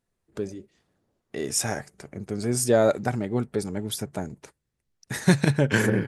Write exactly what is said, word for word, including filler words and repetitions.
Pues sí, exacto. Entonces ya darme golpes no me gusta tanto.